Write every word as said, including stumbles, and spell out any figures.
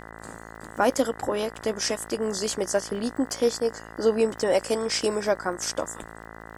Weitere Projekte beschäftigen sich mit Satellitentechnik sowie mit dem Erkennen chemischer Kampfstoffe.